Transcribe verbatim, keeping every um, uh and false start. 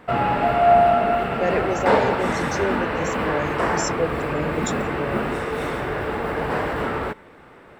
But it was unable to deal with this boy who spoke the language of the world.